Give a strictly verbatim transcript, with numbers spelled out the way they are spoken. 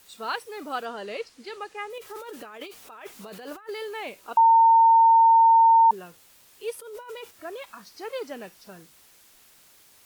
विश्वास नहीं भ रहल अछि जे मैकेनिक हमर गाड़ीक पार्ट बदलवा लेल नहि लग। ई सुनबा में कने आश्चर्यजनक छल।